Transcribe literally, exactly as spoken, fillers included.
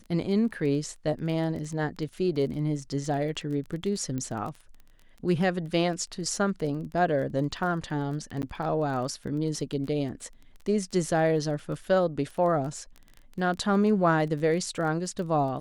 an increase that man is not defeated in his desire to reproduce himself. We have advanced to something better than tom-toms and powwows for music and dance. These desires are fulfilled before us. Now tell me why the very strongest of all,